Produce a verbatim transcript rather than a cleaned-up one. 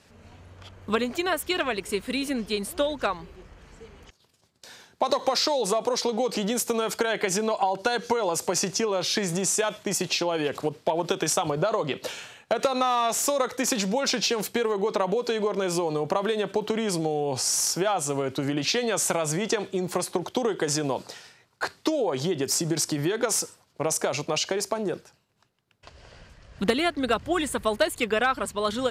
Валентина Аскерова, Алексей Фризин. День с толком. Поток пошел. За прошлый год единственное в крае казино «Алтай Пэлас» посетило шестьдесят тысяч человек. Вот по вот этой самой дороге. Это на сорок тысяч больше, чем в первый год работы игорной зоны. Управление по туризму связывает увеличение с развитием инфраструктуры казино. Кто едет в сибирский Вегас, расскажут наши корреспонденты. Вдали от мегаполиса в Алтайских горах расположилась